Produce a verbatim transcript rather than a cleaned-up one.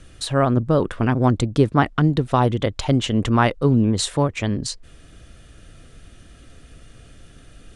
her on the boat when I want to give my undivided attention to my own misfortunes.